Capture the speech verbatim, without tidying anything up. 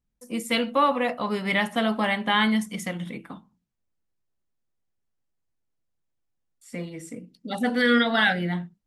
y ser pobre o vivir hasta los cuarenta años y ser rico. Sí, sí. Vas a tener una buena vida.